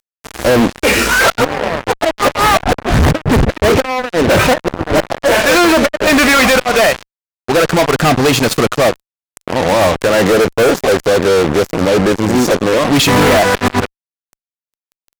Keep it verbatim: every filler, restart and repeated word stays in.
And come up with a compilation that's for the club. Oh wow. Can I get it first? Like so I could get some white business and set me off? We should do that.